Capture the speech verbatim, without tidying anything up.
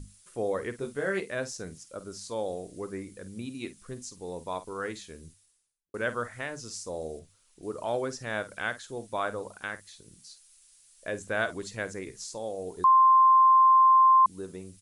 For if the very essence of the soul were the immediate principle of operation, whatever has a soul would always have actual vital actions, as that which has a soul is living